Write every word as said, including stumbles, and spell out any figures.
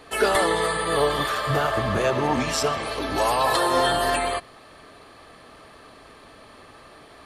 Gone, now the memories on the wall.